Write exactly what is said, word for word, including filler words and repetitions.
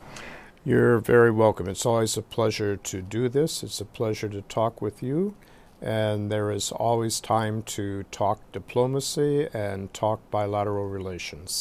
You're very welcome. It's always a pleasure to do this. It's a pleasure to talk with you. And there is always time to talk diplomacy and talk bilateral relations.